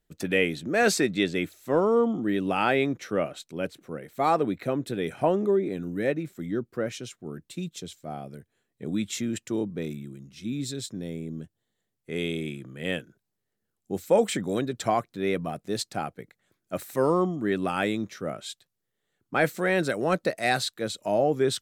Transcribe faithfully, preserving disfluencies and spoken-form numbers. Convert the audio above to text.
Today's message is a firm, relying trust. Let's pray. Father, we come today hungry and ready for your precious word. Teach us, Father, and we choose to obey you. In Jesus' name, amen. Well, folks are going to talk today about this topic, a firm, relying trust. My friends, I want to ask us all this